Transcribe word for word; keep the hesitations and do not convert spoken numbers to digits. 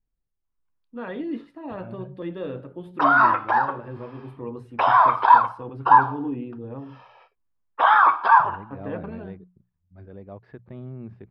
Não, aí a gente tá, tô, tô ainda, tá construindo ainda, né? Ela resolve alguns problemas simples de classificação, mas eu quero evoluir, não é? É Até legal, é, mas, pra. le- mas é legal que você tem, você